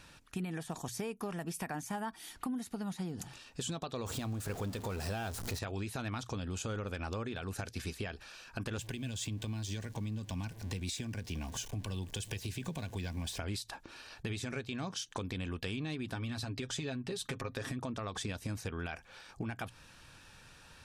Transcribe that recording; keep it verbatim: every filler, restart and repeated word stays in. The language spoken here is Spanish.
Tienen los ojos secos, la vista cansada. ¿Cómo les podemos ayudar? Es una patología muy frecuente con la edad, que se agudiza además con el uso del ordenador y la luz artificial. Ante los primeros síntomas, yo recomiendo tomar Devisión Retinox, un producto específico para cuidar nuestra vista. Devisión Retinox contiene luteína y vitaminas antioxidantes que protegen contra la oxidación celular. Una cap-